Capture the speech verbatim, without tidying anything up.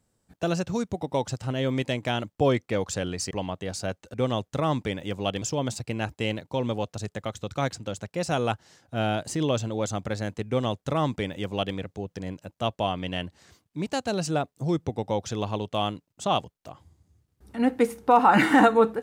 Tällaiset huippukokouksethan ei ole mitenkään poikkeuksellisia diplomatiassa, että Donald Trumpin ja Vladimir Suomessakin nähtiin kolme vuotta sitten kaksituhattakahdeksantoista kesällä äh, silloisen U S A-presidentti Donald Trumpin ja Vladimir Putinin tapaaminen. Mitä tällaisilla huippukokouksilla halutaan saavuttaa? Nyt pistit pahan, mutta